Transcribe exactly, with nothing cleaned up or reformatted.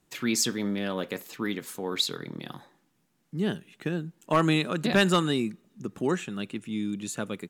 three serving meal like a three to four serving meal. Yeah, you could. Or I mean, it depends yeah. on the, the portion. Like if you just have like a